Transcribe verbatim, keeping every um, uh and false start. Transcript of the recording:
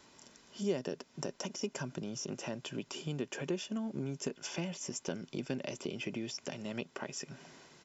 He added that taxi companies intend to retain the traditional metered fare system even as they introduce dynamic pricing.